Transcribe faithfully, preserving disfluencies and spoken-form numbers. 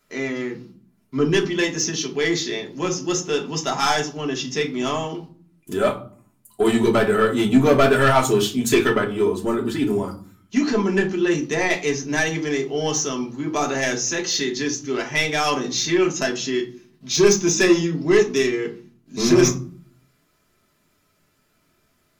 and manipulate the situation. What's what's the what's the highest one? That she take me home? Yeah. Or you go back to her. Yeah, you go back to her house, or you take her back to yours. One, which either one. You can manipulate that. It's not even on some we about to have sex shit. Just to hang out and chill type shit. Just to say you went there. Mm-hmm. Just